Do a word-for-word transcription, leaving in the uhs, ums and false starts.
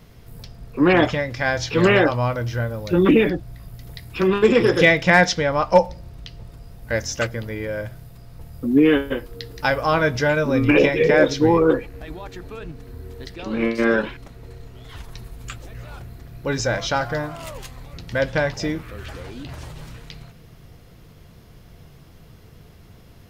Come here. You can't catch me. Come I'm, here. I'm on adrenaline. Come here. Come here. You can't catch me. I'm on. Oh. I got stuck in the. Uh... Come here. I'm on adrenaline. You can't catch me. Hey, watch your footing. Let's go. Come here. What is that? Shotgun? Med pack two?